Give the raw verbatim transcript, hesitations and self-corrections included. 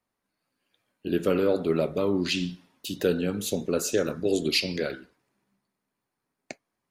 Les valeurs de la Baoji Titanium sont placées à la bourse de Shanghai.